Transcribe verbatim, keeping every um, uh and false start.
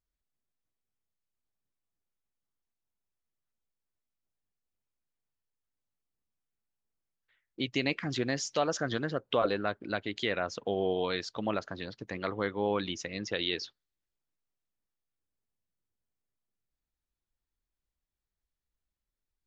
Y tiene canciones, todas las canciones actuales, la, la que quieras, o es como las canciones que tenga el juego licencia y eso.